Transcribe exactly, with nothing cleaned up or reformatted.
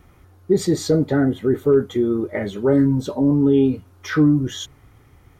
This is sometimes referred to as Wren's only true source.